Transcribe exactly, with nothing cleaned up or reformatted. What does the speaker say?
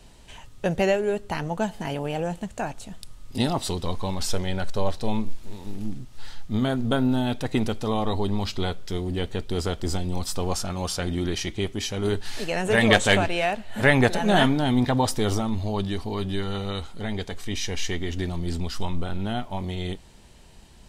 Ön például őt támogatná, jó jelöltnek tartja? Én abszolút alkalmas személynek tartom, mert benne tekintettel arra, hogy most lett ugye kétezer-tizennyolc tavaszán országgyűlési képviselő. Igen, ez rengeteg, egy gyors karrier. Rengeteg, nem, nem, inkább azt érzem, hogy, hogy rengeteg frissesség és dinamizmus van benne, ami